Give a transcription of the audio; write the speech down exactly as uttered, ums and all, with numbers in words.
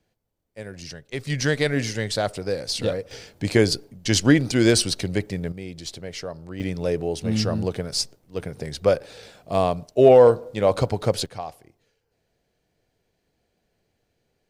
energy drink. If you drink energy drinks after this, right? Yep. Because just reading through this was convicting to me, just to make sure I'm reading labels, make mm-hmm. sure I'm looking at looking at things. But um, or you know, a couple cups of coffee.